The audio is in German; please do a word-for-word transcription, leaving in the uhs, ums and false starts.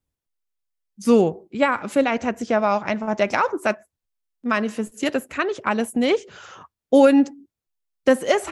So, ja, vielleicht hat sich aber auch einfach der Glaubenssatz manifestiert, das kann ich alles nicht. Und das ist